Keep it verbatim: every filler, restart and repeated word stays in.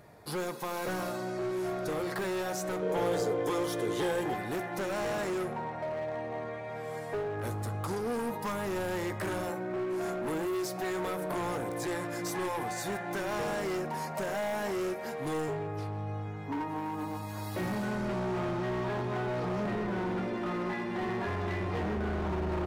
Уже пора, только я с тобой забыл, что я не летаю. Это глупая игра, мы не спим, а в городе снова светает, тает ночь.